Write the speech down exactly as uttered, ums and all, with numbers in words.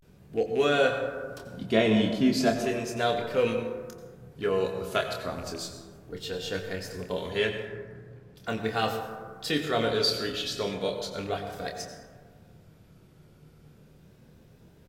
What were your gain and E Q settings now become your effects parameters, which are showcased on the bottom here. And we have two parameters for each Stormbox and Rack effect.